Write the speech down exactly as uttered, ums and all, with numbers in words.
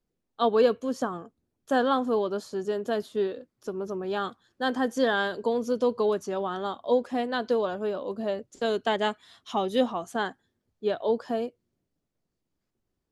啊，我也不想再浪费我的时间再去怎么怎么样。那他既然工资都给我结完了 OK， 那对我来说也 OK， 就大家好聚好散也 OK。